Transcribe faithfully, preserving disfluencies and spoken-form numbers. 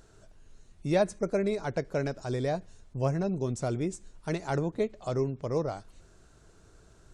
याच प्रकरणी अटक करण्यात आलेल्या वर्णन गोन्साल्विस आणि ॲडव्होकेट अरुण परोरा